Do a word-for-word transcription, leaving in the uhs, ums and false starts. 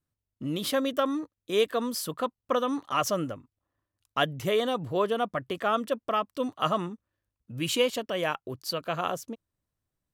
निशमितम् एकं सुखप्रदम् आसन्दम्, अध्ययनभोजनपट्टिकां च प्राप्तुम् अहं विशेषतया उत्सुकः अस्मि।